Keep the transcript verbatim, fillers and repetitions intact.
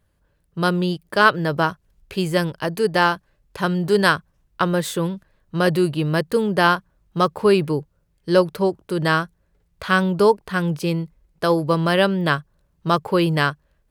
ꯃꯃꯤ ꯀꯥꯞꯅꯕ ꯐꯤꯖꯪ ꯑꯗꯨꯗ ꯊꯝꯗꯨꯅ ꯑꯃꯁꯨꯡ ꯃꯗꯨꯒꯤ ꯃꯇꯨꯡꯗ ꯃꯈꯣꯏꯕꯨ ꯂꯧꯊꯣꯛꯇꯨꯅ ꯊꯥꯡꯗꯣꯛ ꯊꯥꯡꯖꯤꯟ ꯇꯧꯕ ꯃꯔꯝꯅ ꯃꯈꯣꯏꯅ